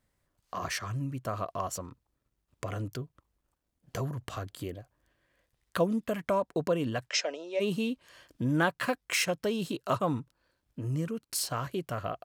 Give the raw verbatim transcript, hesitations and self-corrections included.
आशान्वितः आसं, परन्तु दौर्भाग्येन कौण्टर्टाप् उपरि लक्षणीयैः नखक्षतैः अहं निरुत्साहितः।